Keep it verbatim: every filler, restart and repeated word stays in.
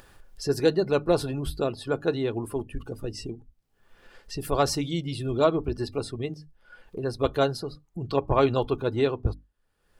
Se sgagnat la plaça de nostal sulla cadiera o fautul que fa seu. Se farà seguir disinograble pels desplaçaments e les vacances, un traparà un altra cadiera per